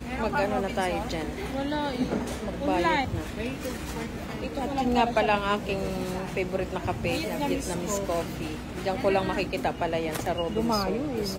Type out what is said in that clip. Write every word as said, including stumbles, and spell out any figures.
Mag-ano na tayo dyan? Wala. Magbayad na. At yun nga pala ang aking favorite na kape, na Vietnamese coffee. Diyan ko lang makikita pala yan sa Robinson.